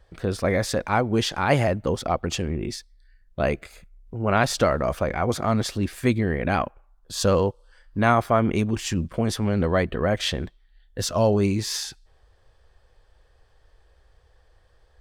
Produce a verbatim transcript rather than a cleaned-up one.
Because like I said, I wish I had those opportunities. Like when I started off, like I was honestly figuring it out. So now if I'm able to point someone in the right direction, it's always